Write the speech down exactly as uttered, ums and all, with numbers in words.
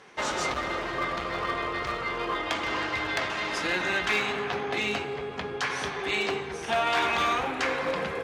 To the beat, beat, beat,